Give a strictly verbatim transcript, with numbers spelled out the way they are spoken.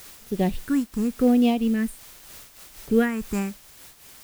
率が低い傾向にあります。加えて、